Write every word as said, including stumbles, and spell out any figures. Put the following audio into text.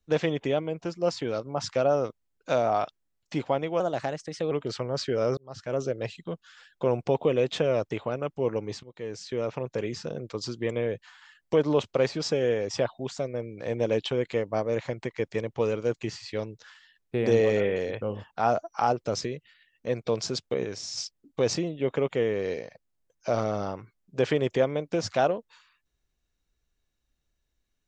definitivamente es la ciudad más cara. ah, Tijuana y Guadalajara estoy seguro que son las ciudades más caras de México, con un poco de leche a Tijuana por lo mismo que es ciudad fronteriza, entonces viene, pues los precios se, se ajustan en, en el hecho de que va a haber gente que tiene poder de adquisición Sí, en dólares y de todo. a- alta, ¿sí? Entonces, pues, pues sí, yo creo que ah, definitivamente es caro,